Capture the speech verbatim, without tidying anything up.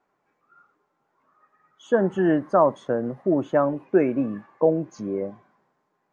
甚至造成互相对立攻讦。